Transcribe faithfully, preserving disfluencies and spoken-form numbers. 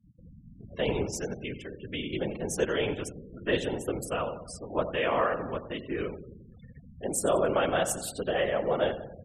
things in the future, to be even considering just the visions themselves of what they are and what they do. And so in my message today, I want to